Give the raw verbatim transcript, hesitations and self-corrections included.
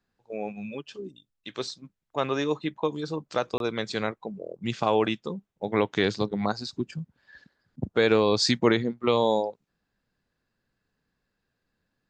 como mucho y, y pues cuando digo hip hop y eso trato de mencionar como mi favorito o lo que es lo que más escucho. Pero sí, por ejemplo,